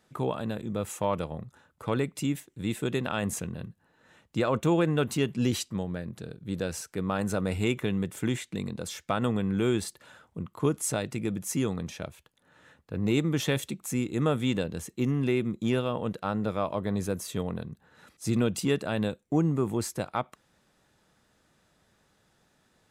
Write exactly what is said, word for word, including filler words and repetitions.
einer Überforderung, kollektiv wie für den Einzelnen. Die Autorin notiert Lichtmomente, wie das gemeinsame Häkeln mit Flüchtlingen, das Spannungen löst und kurzzeitige Beziehungen schafft. Daneben beschäftigt sie immer wieder das Innenleben ihrer und anderer Organisationen. Sie notiert eine unbewusste Ab-